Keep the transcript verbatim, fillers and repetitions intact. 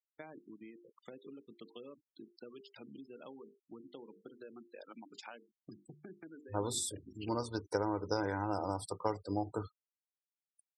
فعل وديتك، فتقول لك انت اتغيرت، انت ما بقتش تحبني زي الاول، وانت وربنا زي ما انت يعني ما كنتش حاجه. انا زي بص بمناسبة كلامك ده، يعني انا انا افتكرت موقف